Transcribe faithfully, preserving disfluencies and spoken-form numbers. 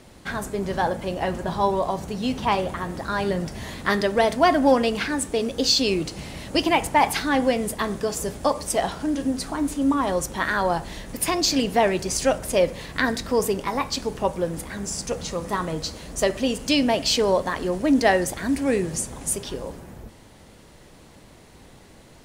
has been developing over the whole of the U K and Ireland, and a red weather warning has been issued. We can expect high winds and gusts of up to one hundred twenty miles per hour, potentially very destructive and causing electrical problems and structural damage. So please do make sure that your windows and roofs are secure.